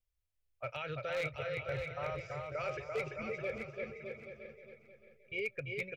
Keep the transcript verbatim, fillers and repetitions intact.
आज होता है एक दिन